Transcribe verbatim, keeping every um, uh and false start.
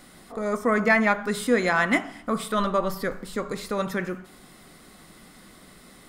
Freudyen yaklaşıyor yani. Yok işte onun babası yokmuş, yok işte onun çocuk